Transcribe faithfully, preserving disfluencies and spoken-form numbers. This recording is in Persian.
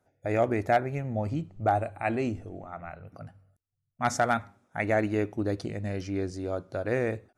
و یا بهتر بگیم محیط بر علیه او عمل میکنه. مثلا اگر یک کودکی انرژی زیاد داره